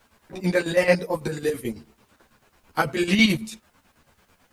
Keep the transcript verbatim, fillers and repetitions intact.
in the land of the living. I believed